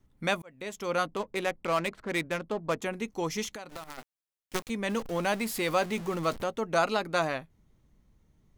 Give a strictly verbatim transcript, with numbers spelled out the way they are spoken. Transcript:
ਮੈਂ ਵੱਡੇ ਸਟੋਰਾਂ ਤੋਂ ਇਲੈਕਟ੍ਰੌਨਿਕਸ ਖ਼ਰੀਦਣ ਤੋਂ ਬਚਣ ਦੀ ਕੋਸ਼ਿਸ਼ ਕਰਦਾ ਹਾਂ ਕਿਉਂਕਿ ਮੈਨੂੰ ਉਨ੍ਹਾਂ ਦੀ ਸੇਵਾ ਦੀ ਗੁਣਵੱਤਾ ਤੋਂ ਡਰ ਲੱਗਦਾ ਹੈ।